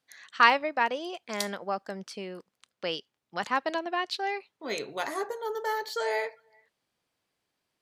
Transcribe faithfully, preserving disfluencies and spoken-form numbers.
Hi, everybody, and welcome to. Wait, what happened on The Bachelor? Wait, what happened on The Bachelor?